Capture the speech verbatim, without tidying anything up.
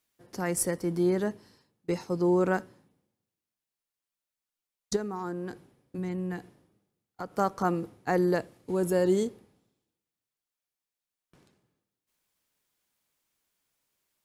تاي ستدير بحضور جمع من الطاقم الوزاري